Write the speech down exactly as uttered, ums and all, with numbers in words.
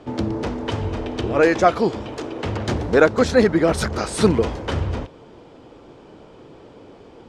तुम्हारा ये चाकू मेरा कुछ नहीं बिगाड़ सकता, सुन लो।